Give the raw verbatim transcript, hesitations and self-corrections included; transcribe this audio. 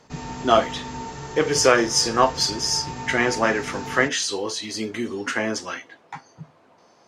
Note: episode synopsis translated from French source using Google Translate.